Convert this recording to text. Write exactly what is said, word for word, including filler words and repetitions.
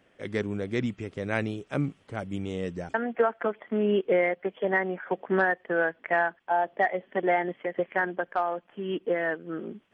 ئەگەرونەگەری پێکێنانی ئەم کابینەیەدا. ئەم دواکەوتنی پێکێنانی حکوومەت کە تا ئێستا لایەنە سیاسیەکان بەتەواوەتی